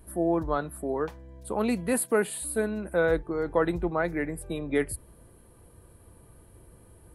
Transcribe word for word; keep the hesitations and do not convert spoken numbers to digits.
four one four. So only this person, uh, according to my grading scheme, gets